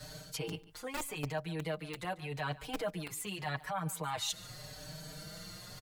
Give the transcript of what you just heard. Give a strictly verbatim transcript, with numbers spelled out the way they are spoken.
Please see w w w dot p w c dot com slash